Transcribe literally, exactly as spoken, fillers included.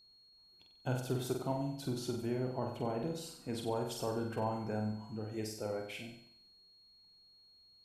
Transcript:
After succumbing to severe arthritis, his wife started drawing them under his direction.